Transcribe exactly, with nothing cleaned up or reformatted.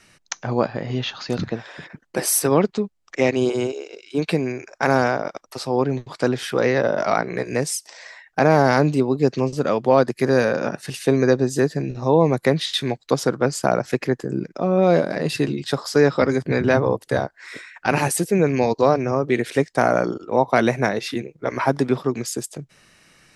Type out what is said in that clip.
هو هي شخصياته كده. بس برضه يعني يمكن انا تصوري مختلف شويه عن الناس. انا عندي وجهه نظر او بعد كده في الفيلم ده بالذات، ان هو ما كانش مقتصر بس على فكره ال... اه ايش الشخصيه خرجت من اللعبه وبتاع. انا حسيت ان الموضوع ان هو بيرفلكت على الواقع اللي احنا عايشينه لما حد بيخرج من السيستم.